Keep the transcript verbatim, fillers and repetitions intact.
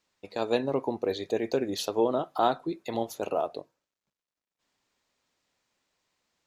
In Manica vennero compresi i territori di Savona, Acqui e Monferrato.